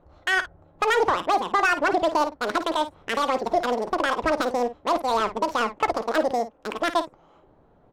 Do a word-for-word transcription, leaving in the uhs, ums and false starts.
Uh, the ninety-four, Razor, Bulldog, one two three Kid, and the Head Shrinkers. Uh, they're going to defeat elements of the Think About It, the twenty ten team, Rey Mysterio, The Big Show, Kofi Kingston, M V P, and Chris Masters.